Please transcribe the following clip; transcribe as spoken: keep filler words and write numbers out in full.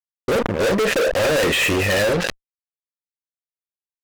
What wonderful eyes she has!